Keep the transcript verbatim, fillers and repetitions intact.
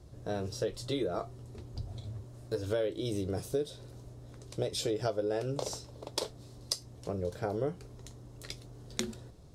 Um, so to do that, there's a very easy method. Make sure you have a lens on your camera.